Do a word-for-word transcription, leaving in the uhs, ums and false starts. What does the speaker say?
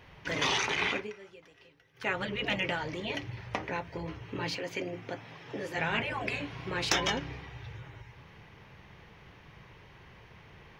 अभी तो ये देखें चावल भी मैंने डाल दिए हैं और आपको माशाल्लाह से नज़र आ रहे होंगे माशाल्लाह।